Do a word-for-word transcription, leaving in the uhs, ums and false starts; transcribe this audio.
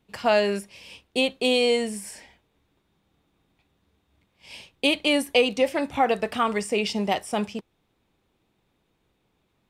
because it is it is a different part of the conversation that some people